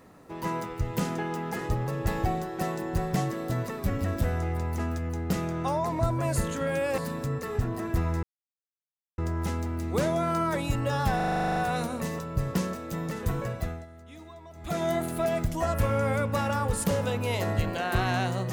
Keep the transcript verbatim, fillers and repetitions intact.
Oh, my mistress, where are you now? You were my perfect lover, but I was living in denial.